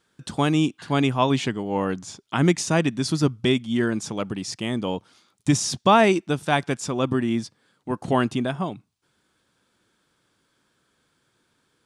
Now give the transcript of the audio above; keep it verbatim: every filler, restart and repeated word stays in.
twenty twenty Hollywood Awards. I'm excited. This was a big year in celebrity scandal, despite the fact that celebrities were quarantined at home.